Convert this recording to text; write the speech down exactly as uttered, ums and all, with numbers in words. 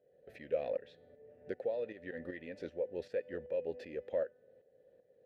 a few dollars. The quality of your ingredients is what will set your bubble tea apart.